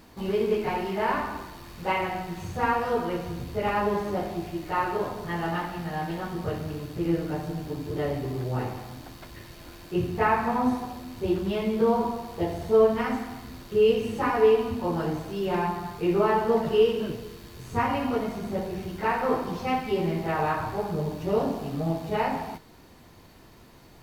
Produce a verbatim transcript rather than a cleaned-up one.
Nivel de calidad garantizado, registrado, certificado, nada más ni nada menos que por el Ministerio de Educación y Cultura del Uruguay. Estamos teniendo personas que saben, como decía Eduardo, que salen con ese certificado y ya tienen trabajo, muchos y muchas,